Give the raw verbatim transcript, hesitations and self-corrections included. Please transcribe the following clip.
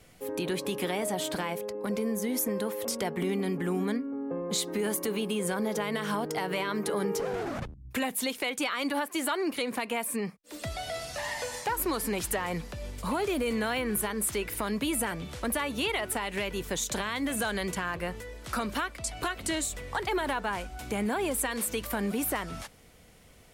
die durch die Gräser streift und den süßen Duft der blühenden Blumen? Spürst du, wie die Sonne deine Haut erwärmt und plötzlich fällt dir ein, du hast die Sonnencreme vergessen? Das muss nicht sein. Hol dir den neuen Sunstick von Bisan und sei jederzeit ready für strahlende Sonnentage. Kompakt, praktisch und immer dabei. Der neue Sunstick von Bisan.